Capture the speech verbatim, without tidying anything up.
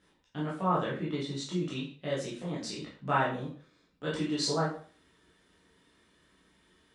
and a father who did his duty, as he fancied, by me, but who disliked